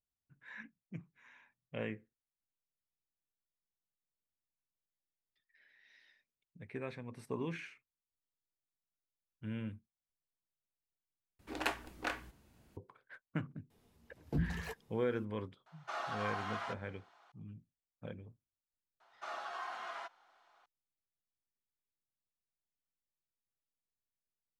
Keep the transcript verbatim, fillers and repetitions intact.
ايوه. اكيد عشان ما تصطادوش. امم. وارد برضو. وارد، نكتة حلو. مم. حلو.